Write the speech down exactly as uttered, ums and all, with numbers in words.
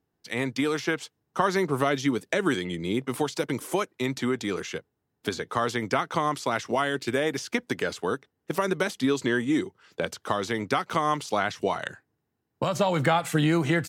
and dealerships, CarZing provides you with everything you need before stepping foot into a dealership. Visit carzing.com slash wire today to skip the guesswork and find the best deals near you. That's carzing.com slash wire. Well, that's all we've got for you here.